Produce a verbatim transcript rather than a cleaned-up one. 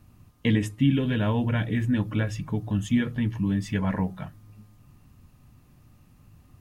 El estilo de la obra es neoclásico con cierta influencia barroca.